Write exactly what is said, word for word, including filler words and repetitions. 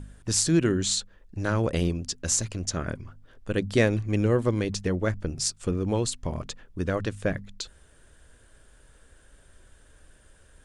The suitors now aimed a second time, but again Minerva made their weapons, for the most part, without effect.